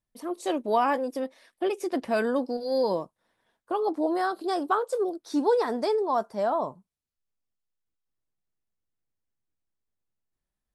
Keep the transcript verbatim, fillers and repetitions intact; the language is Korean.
상추를 보아하니 좀 퀄리티도 별로고 그런 거 보면 그냥 이 빵집 뭔가 기본이 안 되는 것 같아요.